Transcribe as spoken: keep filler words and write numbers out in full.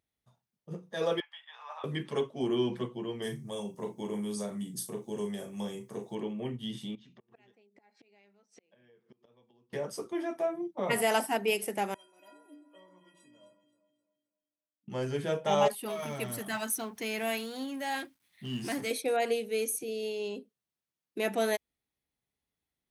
Ela me ela me procurou, procurou meu irmão, procurou meus amigos, procurou minha mãe, procurou um monte de gente pra Pra poder tentar chegar em você. é, porque eu estava bloqueado, só que eu já estava Mas ela sabia que você estava namorando? Provavelmente não. Mas eu já Ela estava achou que, tipo, você estava solteiro ainda, mas Isso. deixa eu ali ver se minha panela